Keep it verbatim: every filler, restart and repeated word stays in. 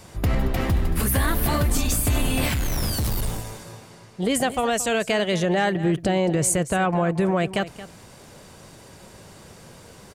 Vos infos d'ici. Les informations locales régionales, bulletin de sept heures moins deux moins quatre.